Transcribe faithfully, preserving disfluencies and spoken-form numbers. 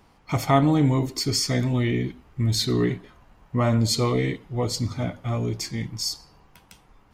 Her family moved to Saint Louis, Missouri when Zoe was in her early teens.